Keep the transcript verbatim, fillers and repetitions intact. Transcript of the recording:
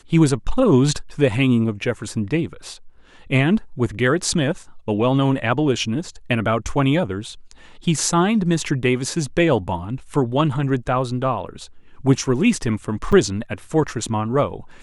He was opposed to the hanging of Jefferson Davis, and with Gerrit Smith, a well-known abolitionist, and about twenty others, he signed Mister Davis's bail bond for one hundred thousand dollars, which released him from prison at Fortress Monroe